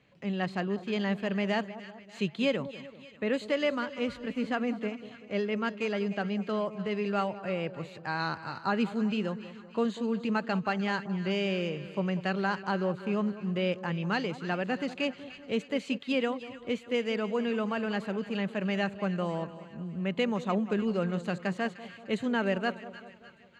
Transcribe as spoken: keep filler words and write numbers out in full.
en la salud y en la enfermedad si quiero. Pero este lema es precisamente el lema que el Ayuntamiento de Bilbao eh, pues, ha, ha difundido con su última campaña de fomentar la adopción de animales. La verdad es que este si quiero, este de lo bueno y lo malo en la salud y la enfermedad cuando metemos a un peludo en nuestras casas, es una verdad.